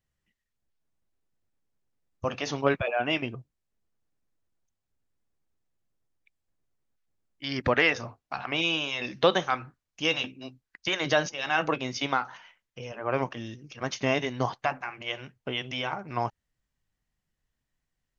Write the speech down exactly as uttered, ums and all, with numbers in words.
porque es un golpe anímico. Y por eso, para mí el Tottenham tiene, tiene chance de ganar porque encima, eh, recordemos que el, que el Manchester United no está tan bien hoy en día, no